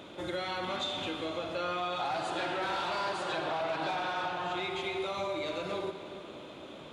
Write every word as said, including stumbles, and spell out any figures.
Gramascha bhavata asta gramascha bhavata shikshito yadanu